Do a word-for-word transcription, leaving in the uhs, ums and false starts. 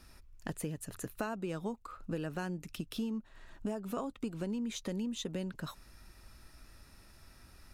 עצי הצפצפה בירוק ולבן דקיקים, והגבעות בגוונים משתנים שבין כך.